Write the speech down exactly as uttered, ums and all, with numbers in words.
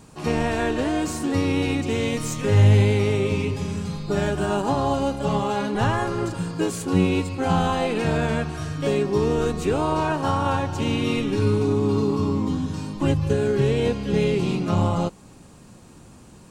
Carelessly did stray where the hawthorn and the sweet briar, they would your heart illume with the rippling of